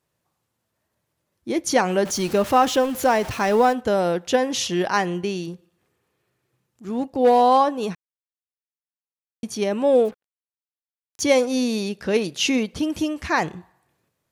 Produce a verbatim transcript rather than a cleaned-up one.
也讲了几个发生在台湾的真实案例。如果你节目建议可以去听听看。